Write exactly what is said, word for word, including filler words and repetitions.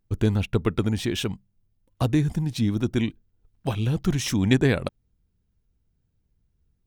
കുടുംബത്തെ നഷ്ടപ്പെട്ടതിനുശേഷം അദ്ദേഹത്തിന്റെ ജീവിതത്തിൽ വല്ലാത്തൊരു ശൂന്യതയാണ്.